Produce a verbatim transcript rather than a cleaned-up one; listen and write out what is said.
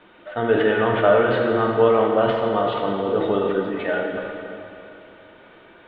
مثلا به تهران فرا رسیدم، بارم بستم و از خانواده خداحافظی کردم.